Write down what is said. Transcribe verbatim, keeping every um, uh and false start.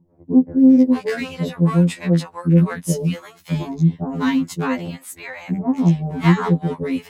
I created a road trip to work towards feeling fit, mind, body, and spirit. Now, Raven